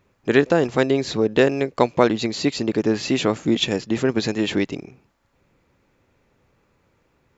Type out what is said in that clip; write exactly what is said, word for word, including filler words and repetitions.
the data and findings were then compiled using six indicators each of which has different percentage weighting